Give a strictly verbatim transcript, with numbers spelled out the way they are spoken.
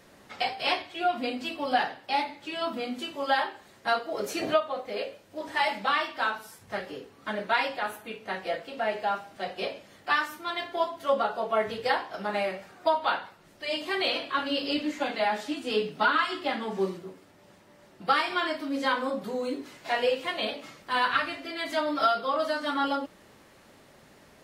Atrioventricular atrioventricular ছিদ্রপথে কোথায় বাইকাস থাকে, মানে বাইকাসপিড থাকে আর কি, বাইকাস থাকে। কাস মানে পত্র বা কপার্টিকা মানে কপাট। তো এখানে আমি এই বিষয়টা আসি যে বাই কেন বললো। বাই মানে তুমি জানো দুই, তাহলে এখানে আগের দিনের যেমন দরজা জানালা